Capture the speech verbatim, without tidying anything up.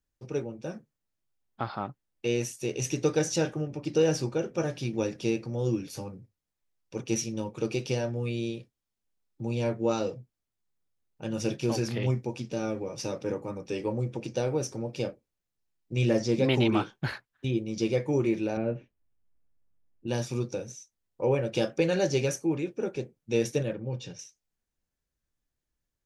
pregunta. Ajá. Este, es que toca echar como un poquito de azúcar para que igual quede como dulzón, porque si no, creo que queda muy, muy aguado, a no ser que uses Ok. muy poquita agua, o sea, pero cuando te digo muy poquita agua es como que ni las llegue a cubrir, Mínima. sí, ni llegue a cubrir las, las frutas, o bueno, que apenas las llegue a cubrir, pero que debes tener muchas.